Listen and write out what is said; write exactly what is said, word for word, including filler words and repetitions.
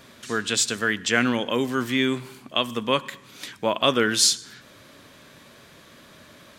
were just a very general overview of the book, while others